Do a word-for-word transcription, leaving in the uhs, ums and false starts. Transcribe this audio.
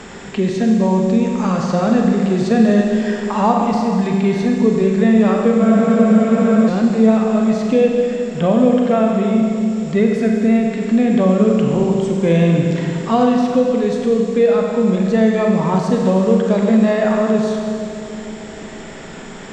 Application बहुत ही आसान application है। आप इस एप्लीकेशन को देख रहे हैं, यहाँ पे मैंने ध्यान दिया और इसके डाउनलोड का भी देख सकते हैं कितने डाउनलोड हो चुके हैं और इसको प्ले स्टोर पे आपको मिल जाएगा, वहाँ से डाउनलोड कर लेना है और इस